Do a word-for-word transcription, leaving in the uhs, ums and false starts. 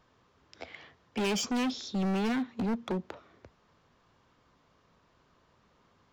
песня химия ютуб